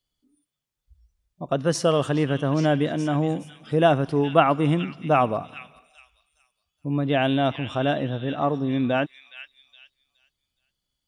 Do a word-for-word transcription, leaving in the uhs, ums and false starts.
وقد فسر الخليفة هنا بأنه خلافة بعضهم بعضا، ثم جعلناكم خلائف في الأرض من بعد